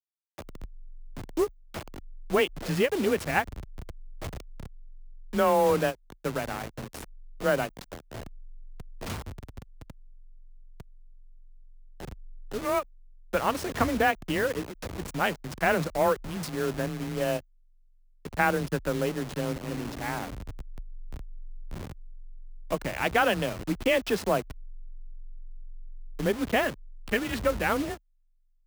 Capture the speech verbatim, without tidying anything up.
Wait, does he have a new attack? No, that's the red eye. Red eye. But honestly, coming back here, it, it's nice. These patterns are easier than the, uh, the patterns that the later zone enemies have. Okay, I gotta know. We can't just, like... Maybe we can. Can we just go down here?